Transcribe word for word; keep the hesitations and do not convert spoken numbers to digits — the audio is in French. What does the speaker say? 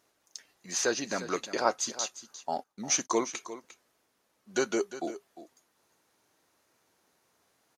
Il s'agit d'un bloc erratique en muschelkalk de de haut.